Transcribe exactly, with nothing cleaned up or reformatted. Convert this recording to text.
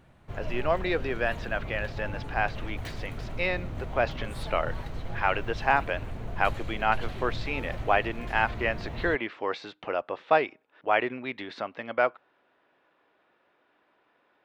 As the enormity of the events in Afghanistan this past week sinks in, the questions start. How did this happen? How could we not have foreseen it? Why didn't Afghan security forces put up a fight? Why didn't we do something about